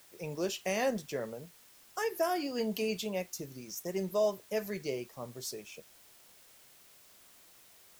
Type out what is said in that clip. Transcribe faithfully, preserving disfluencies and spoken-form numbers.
English and German, I value engaging activities that involve everyday conversation.